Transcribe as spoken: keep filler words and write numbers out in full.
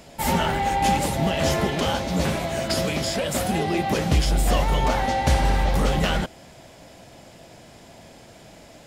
Кість-меч булатний, швидше стріли, пильніше сокола. Броня